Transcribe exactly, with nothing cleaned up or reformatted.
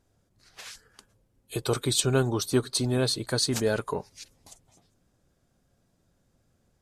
Etorkizunean guztiok txineraz ikasi beharko.